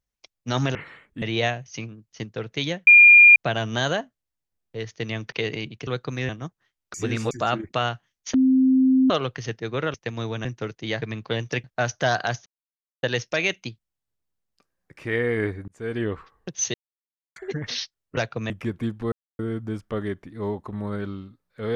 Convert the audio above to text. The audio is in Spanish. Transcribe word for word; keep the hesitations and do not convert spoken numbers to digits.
No me lo comería sin, sin tortilla, para nada, este, ni aunque y que lo he comido, ¿no? Sí, sí, Pudimos sí. papa, todo lo que se te ocurra, esté muy buena en tortilla, que me encuentre hasta, hasta el espagueti, ¿Qué? ¿En serio? sí, la ¿Y comer. qué tipo de, de espagueti? O como del...